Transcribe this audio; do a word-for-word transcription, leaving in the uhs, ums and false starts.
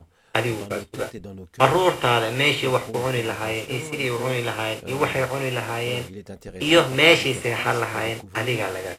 adigu caruurtaada meeshii wax ku cuni lahaayeen iyo sidii cuni lahaayeen iyo waxay cuni lahaayeen iyo meeshii seexan lahaayeen adiga laga